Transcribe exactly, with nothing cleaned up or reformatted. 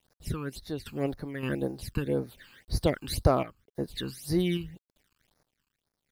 So it's just one command instead of start and stop. It's just Z